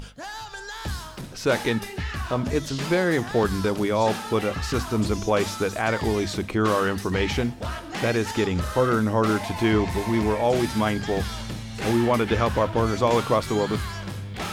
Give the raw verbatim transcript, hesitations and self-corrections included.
Second, um, it's very important that we all put uh, systems in place that adequately secure our information. That is getting harder and harder to do, but we were always mindful, and we wanted to help our partners all across the world.